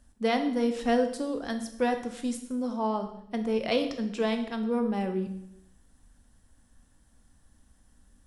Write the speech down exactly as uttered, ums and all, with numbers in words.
Then they fell to and spread the feast in the hall, and they ate and drank and were merry.